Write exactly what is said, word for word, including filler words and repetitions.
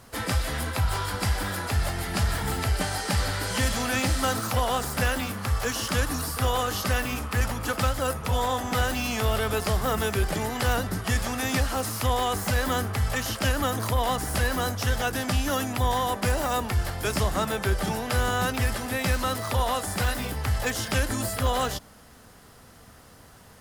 یه دونه این من خواستنی، عشق دوست داشتنی، بگو که فقط با منی، آره بذار همه بدونن. یه دونه یه حساس من، عشق من خواست من، چقدر میای ما به هم، بذار همه بدونن. یه دونه یه من خواستنی، عشق دوست داشت